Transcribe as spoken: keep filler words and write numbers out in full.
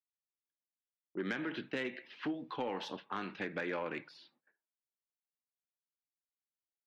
Remember to take full course of antibiotics.